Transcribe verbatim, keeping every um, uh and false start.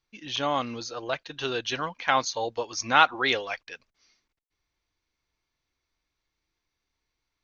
Jean was elected to the General Council but was not re-elected.